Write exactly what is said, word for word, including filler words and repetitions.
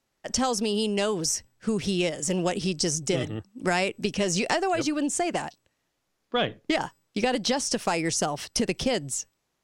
That tells me he knows who he is and what he just did, mm-hmm. right? Because you otherwise yep. you wouldn't say that. Right. Yeah. You got to justify yourself to the kids.